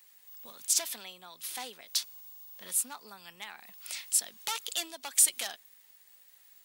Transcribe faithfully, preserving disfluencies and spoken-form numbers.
Well, it's definitely an old favourite, but it's not long or narrow, so back in the box it goes.